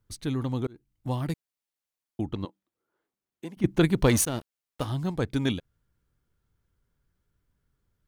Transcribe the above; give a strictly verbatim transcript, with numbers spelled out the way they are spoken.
ഹോസ്റ്റലുടമകൾ വാടക കൂട്ടുന്നു, എനിക്ക് ഇത്രയ്ക്ക് പൈസ താങ്ങാൻ പറ്റുന്നില്ല.